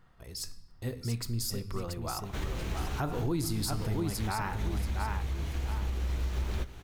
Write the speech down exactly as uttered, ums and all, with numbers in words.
It makes me sleep it really makes well. Sleep really well. I've always used something, always like, used that. something like that.